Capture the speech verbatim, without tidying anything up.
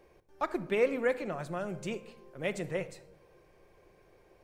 I could barely recognise my own dick. Imagine that.